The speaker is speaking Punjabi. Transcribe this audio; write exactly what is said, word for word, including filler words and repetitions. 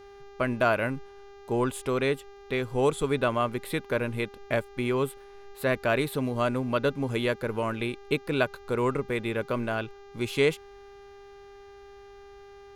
ਭੰਡਾਰਨ, ਕੋਲਡ ਸਟੋਰੇਜ ਤੇ ਹੋਰ ਸੁਵਿਧਾਵਾਂ ਵਿਕਸਿਤ ਕਰਨ ਹਿਤ ਐੱਫ ਪੀ ਓਜ਼, ਸਹਿਕਾਰੀ ਸਮੂਹਾਂ ਨੂੰ ਮਦਦ ਮੁਹੱਈਆ ਕਰਵਾਉਣ ਲਈ ਇੱਕ ਲੱਖ ਕਰੋੜ ਰੁਪਏ ਦੀ ਰਕਮ ਨਾਲ ਵਿਸ਼ੇਸ਼